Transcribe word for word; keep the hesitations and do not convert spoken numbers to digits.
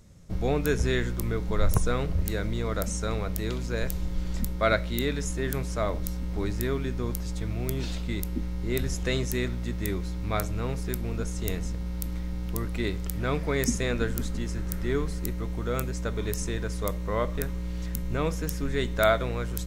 O bom desejo do meu coração e a minha oração a Deus é para que eles sejam salvos, pois eu lhe dou testemunho de que eles têm zelo de Deus, mas não segundo a ciência. Porque, não conhecendo a justiça de Deus e procurando estabelecer a sua própria, não se sujeitaram à justiça